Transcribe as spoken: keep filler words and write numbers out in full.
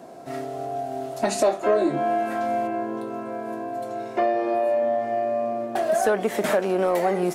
Hashtag crying. It's so difficult, you know, when you